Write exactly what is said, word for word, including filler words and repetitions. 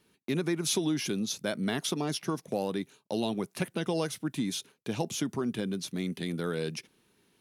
Innovative solutions that maximize turf quality along with technical expertise to help superintendents maintain their edge.